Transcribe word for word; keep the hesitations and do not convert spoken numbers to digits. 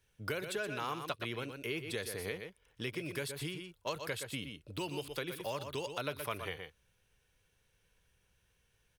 گرچہ نام تقریباً ایک جیسے ہیں لیکن گشتی اور کشتی دو مختلف اور دو الگ فن ہیں۔